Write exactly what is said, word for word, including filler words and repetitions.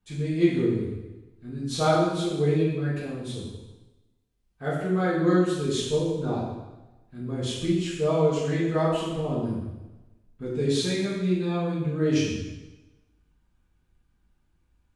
to me eagerly, and in silence awaited my counsel. After my words they spoke not, and my speech fell as raindrops upon them. But they sing of me now in derision.